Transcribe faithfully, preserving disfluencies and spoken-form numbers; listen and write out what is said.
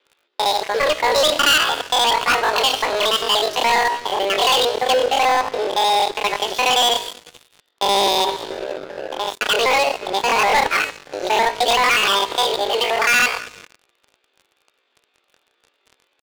Eh, come commenta, eh, algo que con el libro, el libro, de profesores, eh, español de toda Europa. Yo quiero agradecer en primer lugar